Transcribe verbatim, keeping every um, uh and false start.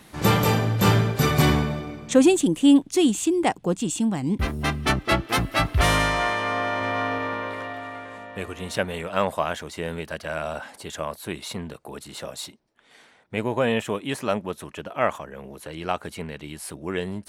首先，请听最新的国际新闻。美国之音下面由安华首先为大家介绍最新的国际消息。美国官员说，伊斯兰国组织的二号人物在伊拉克境内的一次无人